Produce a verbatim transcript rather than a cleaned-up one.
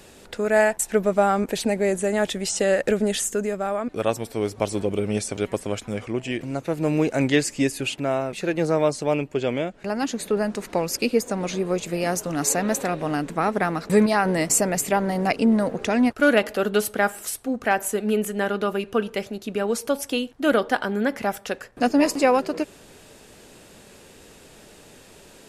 które spróbowałam pysznego jedzenia, oczywiście również studiowałam. Erasmus to jest bardzo dobre miejsce, gdzie poznawać nowych ludzi. Na pewno mój angielski jest już na średnio zaawansowanym poziomie. Dla naszych studentów polskich jest to możliwość wyjazdu na semestr albo na dwa w ramach wymiany semestralnej na inną uczelnię. Prorektor do spraw współpracy Międzynarodowej Politechniki Białostockiej Dorota Anna Krawczyk. Natomiast działa to też